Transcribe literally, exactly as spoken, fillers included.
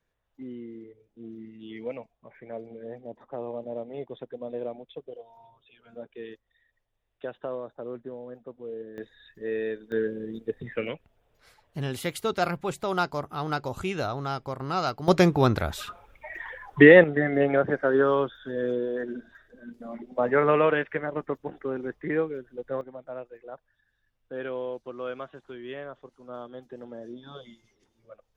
Y, y bueno, al final me, me ha tocado ganar a mí, cosa que me alegra mucho, pero sí es verdad que, que ha estado hasta el último momento pues eh, de, indeciso, ¿no? En el sexto te has repuesto a una, cor- a una acogida, a una cornada. ¿Cómo te encuentras? Bien, bien, bien, gracias a Dios. Eh, el, el mayor dolor es que me ha roto el punto del vestido, que lo tengo que mandar a arreglar. Pero por lo demás estoy bien, afortunadamente no me he herido y, y bueno,